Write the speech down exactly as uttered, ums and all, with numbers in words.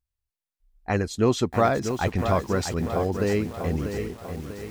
And it's no surprise, it's no surprise I can talk wrestling, I can talk all, day, wrestling all day, any day, any day.